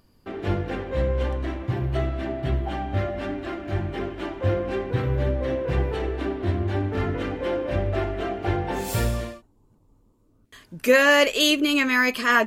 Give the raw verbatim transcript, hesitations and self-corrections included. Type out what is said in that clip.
Good evening, America.